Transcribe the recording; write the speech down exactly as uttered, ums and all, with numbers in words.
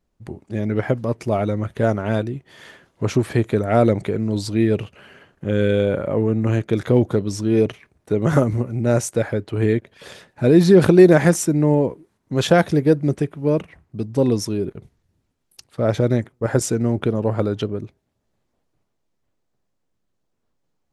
يعني بحب أطلع على مكان عالي وأشوف هيك العالم كأنه صغير، آه، أو إنه هيك الكوكب صغير تمام الناس تحت وهيك. هل يجي يخليني أحس إنه مشاكلي قد ما تكبر بتضل صغيرة. فعشان هيك بحس إنه ممكن أروح على جبل.